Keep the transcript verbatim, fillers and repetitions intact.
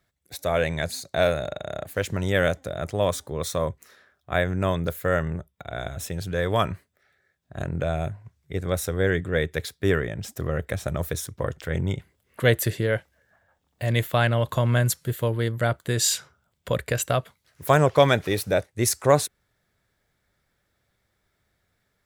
starting as a freshman year at at law school. So I've known the firm uh, since day one, and uh, it was a very great experience to work as an office support trainee. Great to hear. Any final comments before we wrap this podcast up? Final comment is that this cross